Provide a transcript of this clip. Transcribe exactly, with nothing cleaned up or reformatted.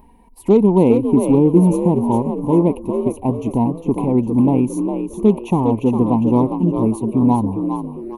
Straight away, his worthiness Herhor directed his adjutant who carried the mace to take charge of the vanguard in place of Eunana.